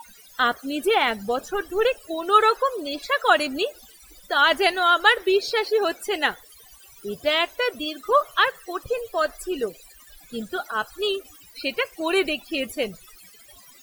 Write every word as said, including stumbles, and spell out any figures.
আপনি যে এক বছর ধরে কোনো রকম নেশা করেননি তা যেন আমার বিশ্বাসই হচ্ছে না। এটা একটা দীর্ঘ আর কঠিন পথ ছিল, কিন্তু আপনি সেটা করে দেখিয়েছেন।